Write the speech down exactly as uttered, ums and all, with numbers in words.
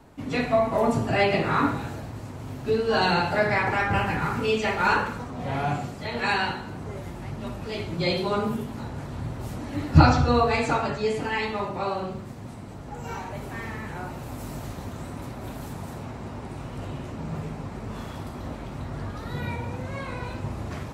chắc có bốn sợi dây đằng đó cứ tra cả ra ra đằng đó kia chắc đó chắc chụp clip dây môn coach cô ngay sau mà chia sẻ một phần